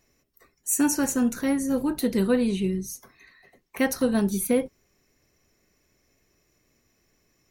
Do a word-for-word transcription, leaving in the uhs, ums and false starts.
cent soixante-treize route des Religieuses, quatre-vingt-dix-sept